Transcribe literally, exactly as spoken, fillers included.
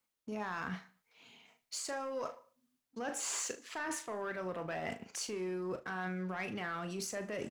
Yeah. So let's fast forward a little bit to um, right now. You said that